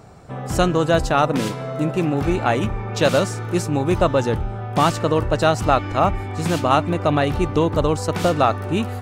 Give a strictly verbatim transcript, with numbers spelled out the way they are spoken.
सन दो हज़ार चार में इनकी मूवी आई चरस। इस मूवी का बजट पाँच करोड़ पचास लाख था, जिसने भारत में कमाई की दो करोड़ सत्तर लाख की